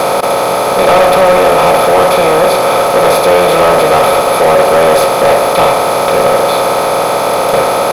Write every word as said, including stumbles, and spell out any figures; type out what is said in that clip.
The auditorium had four tiers, with a stage large enough for the greatest spectaculars.